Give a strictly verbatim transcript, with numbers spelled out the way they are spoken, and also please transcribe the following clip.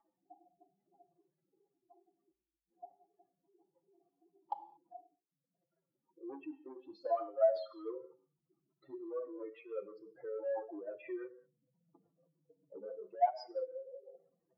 When you preach the song of that screw, take a look and make sure that it's in parallel with the edge here, and that the gasket